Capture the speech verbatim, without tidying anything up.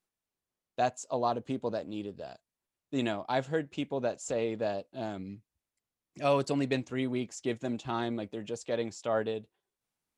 that's a lot of people that needed that. You know, I've heard people that say that, um, oh, it's only been three weeks, give them time, like they're just getting started.